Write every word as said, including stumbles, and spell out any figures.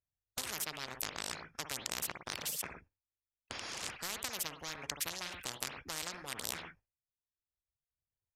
Haitallisen kuormituksen lähteitä voi olla monia.